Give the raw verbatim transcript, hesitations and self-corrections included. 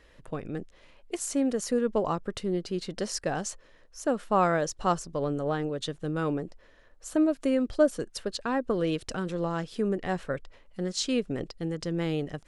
appointment, it seemed a suitable opportunity to discuss, so far as possible in the language of the moment, some of the implicits which I believe to underlie human effort and achievement in the domain of